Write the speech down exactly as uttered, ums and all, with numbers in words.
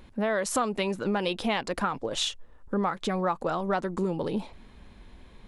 There are some things that money can't accomplish, remarked young Rockwell rather gloomily.